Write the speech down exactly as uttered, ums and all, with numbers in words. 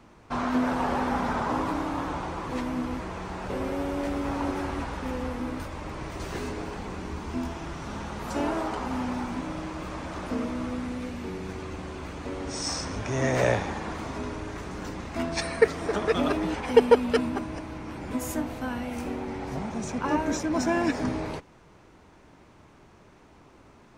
すげえまだセットアップしてません。